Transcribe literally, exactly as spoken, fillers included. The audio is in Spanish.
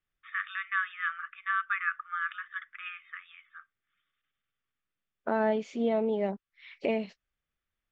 pasarlo en Navidad, más que nada para acomodar la sorpresa y eso. Ay, sí, amiga.